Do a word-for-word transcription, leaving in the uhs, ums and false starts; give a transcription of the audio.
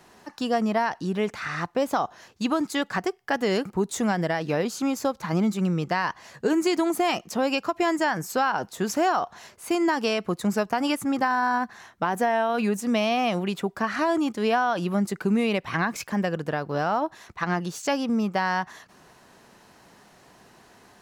기간이라 일을 다 빼서 이번 주 가득가득 보충하느라 열심히 수업 다니는 중입니다. 은지 동생 저에게 커피 한 잔 쏴주세요. 신나게 보충 수업 다니겠습니다. 맞아요. 요즘에 우리 조카 하은이도요. 이번 주 금요일에 방학식 한다 그러더라고요. 방학이 시작입니다.